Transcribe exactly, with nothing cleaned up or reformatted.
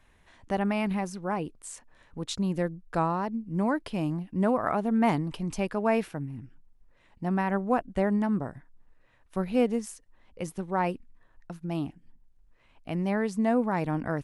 that a man has rights which neither God nor king nor other men can take away from him, no matter what their number, for his is the right of man, and there is no right on earth